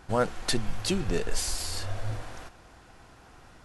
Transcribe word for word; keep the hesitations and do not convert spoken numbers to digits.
want to do this.